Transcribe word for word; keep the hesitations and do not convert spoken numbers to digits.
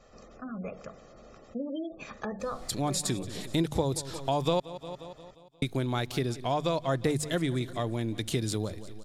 Ah, d'accord. Oui, adult. Wants to. End quotes. Although when my kid is, although our dates every week are when the kid is away.